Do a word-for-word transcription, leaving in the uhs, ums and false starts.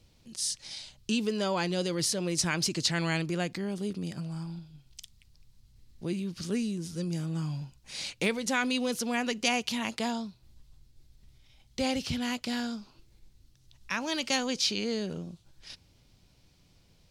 Even though I know there were so many times he could turn around and be like, girl, leave me alone. Will you please leave me alone? Every time he went somewhere, I'm like, Dad, can I go? Daddy, can I go? I want to go with you.